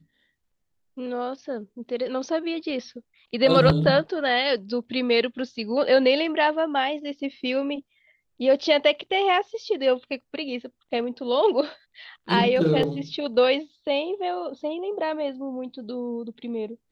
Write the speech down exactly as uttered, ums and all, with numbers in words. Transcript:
Nossa, intere- não sabia disso. E demorou Aham. tanto, né, do primeiro pro segundo. Eu nem lembrava mais desse filme. E eu tinha até que ter reassistido. Eu fiquei com preguiça, porque é muito longo. Aí eu fui Então, assistir o dois sem ver, o- sem lembrar mesmo muito do, do primeiro.